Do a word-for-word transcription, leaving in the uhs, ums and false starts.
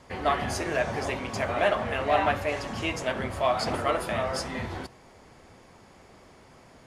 not consider that because they can be temperamental. And a lot of my fans are kids, and I bring Fox in front of fans.